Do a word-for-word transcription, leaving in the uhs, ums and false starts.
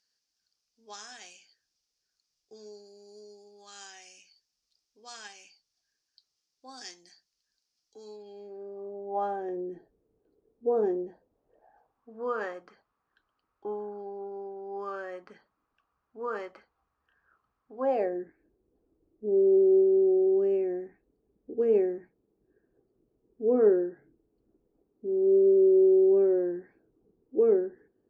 Why? Why? Why? One. One. One. Wood. Wood. Wood. Where? Where? Where? Were. Were. Were.